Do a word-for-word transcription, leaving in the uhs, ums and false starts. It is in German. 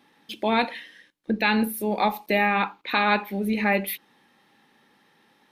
Sport. Und dann ist so oft der Part, wo sie halt